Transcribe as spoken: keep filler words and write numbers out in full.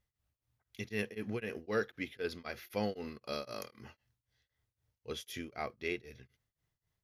It didn't it wouldn't work because my phone, um, was too outdated.